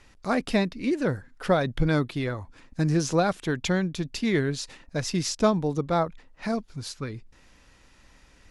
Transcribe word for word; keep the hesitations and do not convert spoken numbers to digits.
"I can't either," cried Pinocchio, and his laughter turned to tears as he stumbled about helplessly.